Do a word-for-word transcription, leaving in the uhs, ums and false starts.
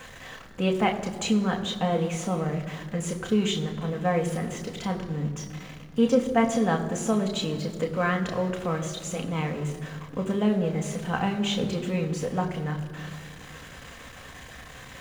the effect of too much early sorrow and seclusion upon a very sensitive temperament. Edith better loved the solitude of the grand old forest of Saint Mary's, or the loneliness of her own shaded rooms at Luckenough,